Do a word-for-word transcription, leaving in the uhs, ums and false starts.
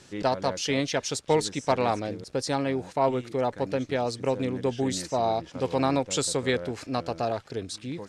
Data przyjęcia przez polski parlament specjalnej uchwały, która potępia zbrodnię ludobójstwa dokonaną przez Sowietów na Tatarach krymskich.